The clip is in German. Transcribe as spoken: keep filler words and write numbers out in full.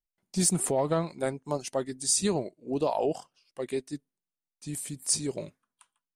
Diesen Vorgang nennt man Spaghettisierung oder auch Spaghettifizierung.